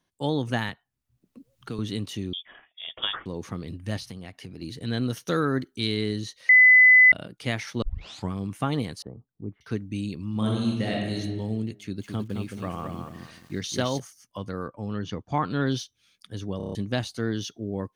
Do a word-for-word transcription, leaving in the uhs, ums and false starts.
all of that goes into flow from investing activities. And then the third is uh, cash flow from financing, which could be money that is loaned to the company from yourself, other owners or partners, as well as investors or